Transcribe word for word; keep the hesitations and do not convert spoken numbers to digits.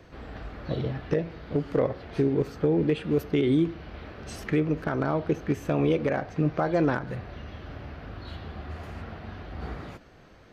Aí até o próximo. Se gostou, deixa o gostei aí. Se inscreva no canal, que a inscrição aí é grátis, não paga nada.